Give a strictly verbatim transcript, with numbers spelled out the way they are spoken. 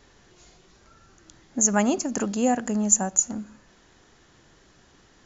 звонить в другие организации